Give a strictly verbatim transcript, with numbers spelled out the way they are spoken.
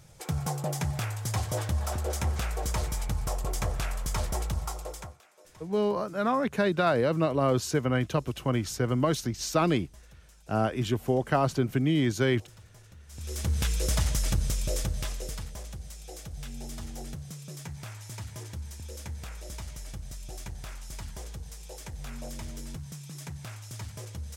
Well, an okay day. Overnight low is seventeen, top of twenty-seven. Mostly sunny uh, is your forecast. And for New Year's Eve,